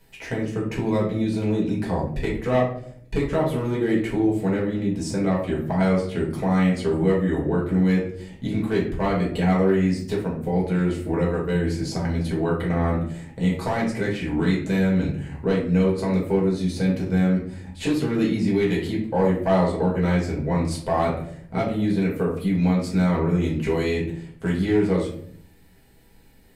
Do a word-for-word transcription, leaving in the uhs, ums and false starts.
transfer tool I've been using lately called PickDrop. PickDrop's a really great tool for whenever you need to send off your files to your clients or whoever you're working with. You can create private galleries, different folders for whatever various assignments you're working on, and your clients can actually rate them and write notes on the photos you send to them. It's just a really easy way to keep all your files organized in one spot. I've been using it for a few months now. I really enjoy it. For years I was